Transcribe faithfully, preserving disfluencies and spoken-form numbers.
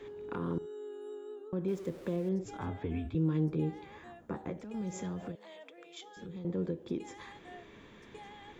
Um, nowadays the parents are very demanding, but I tell myself when I have the patience to handle the kids,